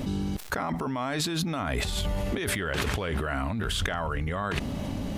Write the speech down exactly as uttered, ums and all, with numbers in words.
Compromise is nice if you're at the playground or scouring yard.